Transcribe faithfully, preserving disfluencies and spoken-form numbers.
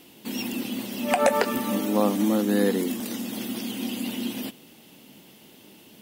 اللهم بارك.